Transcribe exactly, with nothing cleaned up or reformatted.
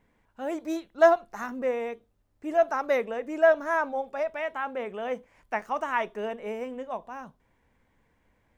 เฮ้ยพี่เริ่มตามเบรกพี่เริ่มตามเบรกเลยพี่เริ่มห้าโมงเป๊ะๆตามเบรกเลยแต่เขาถ่ายเกินเองนึกออกเปล่า